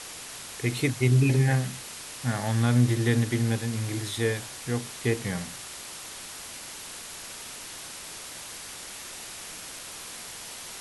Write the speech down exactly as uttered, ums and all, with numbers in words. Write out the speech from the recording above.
Peki dillerinin ha, onların dillerini bilmeden İngilizce yok yetmiyor mu?